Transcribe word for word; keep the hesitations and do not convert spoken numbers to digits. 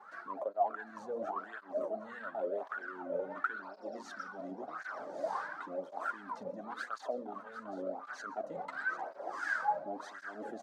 Donc on a organisé aujourd'hui une journée avec euh, Nickel Organisme de Niveau qui nous ont fait une petite démonstration de graines sympathiques. Donc c'est une manifestation